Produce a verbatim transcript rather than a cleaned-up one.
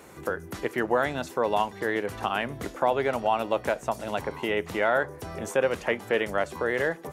If you're wearing this for a long period of time, you're probably going to want to look at something like a P A P R instead of a tight-fitting respirator.